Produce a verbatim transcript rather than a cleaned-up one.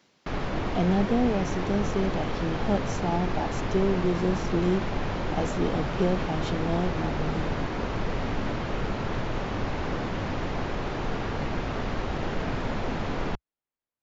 Another resident said that he heard sounds but still uses lift as it appears functional normally.